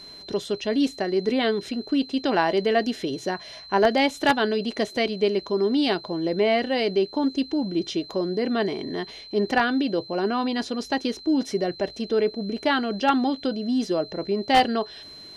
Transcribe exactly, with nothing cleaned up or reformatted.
socialista Le Drian, fin qui titolare della difesa. Alla destra vanno i dicasteri dell'economia con Le Maire e dei conti pubblici con Darmanin. Entrambi, dopo la nomina, sono stati espulsi dal Partito Repubblicano, già molto diviso al proprio interno,